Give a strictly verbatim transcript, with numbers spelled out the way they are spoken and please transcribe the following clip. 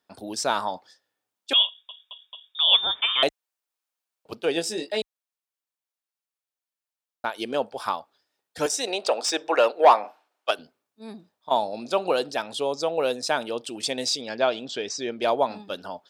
菩萨哈，就不对，就是哎，啊也没有不好，可是你总是不能忘本。嗯，哦，我们中国人讲说，中国人像有祖先的信仰叫饮水思源，不要忘本哦。